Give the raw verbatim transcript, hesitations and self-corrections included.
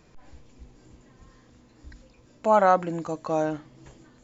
пора блин какая